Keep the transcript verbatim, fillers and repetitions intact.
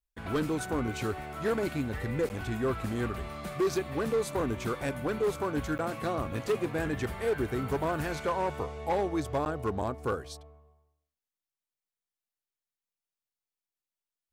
Windows Furniture, you're making a commitment to your community. Visit Windows Furniture at windows furniture dot com and take advantage of everything Vermont has to offer. Always buy Vermont first.